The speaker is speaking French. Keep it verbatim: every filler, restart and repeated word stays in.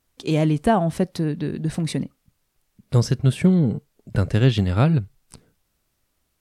et à l'État en fait de, de fonctionner. Dans cette notion d'intérêt général,